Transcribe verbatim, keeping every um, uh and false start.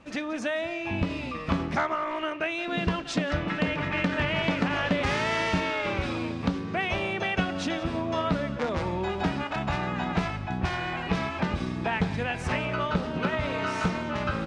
To his aid. Come on, baby, don't you make me late, honey. Hey, baby, don't you wanna go back to that same old